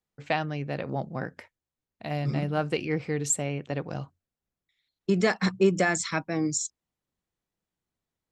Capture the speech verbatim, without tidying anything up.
family that it won't work. And I love that you're here to say that it will. It, do, it does happen